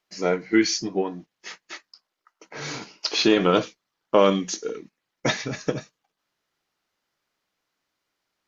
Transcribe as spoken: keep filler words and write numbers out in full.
seinem höchsten Hohn schäme. Und